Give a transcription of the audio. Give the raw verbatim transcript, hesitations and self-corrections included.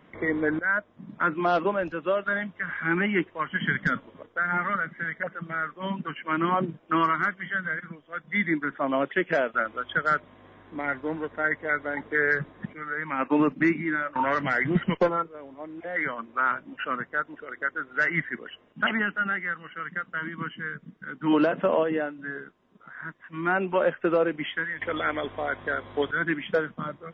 ملت از مردم انتظار داریم که همه یک پارچه شرکت بکنن. در هر حال از شرکت مردم دشمنان ناراحت میشن. در این روزها دیدیم رسانه‌ها چه کردن و چقدر مردم رو سعی کردن که جلوی مردم رو بگیرن، اونها رو مایوس میکنن و اونها نیان و مشارکت مشارکت ضعیفی باشه. طبیعتا اگر مشارکت قوی باشه، دولت آینده حتما با اقتدار بیشتری انشالله عمل خواهد کرد، قدرت بیشتری خواهد داشت.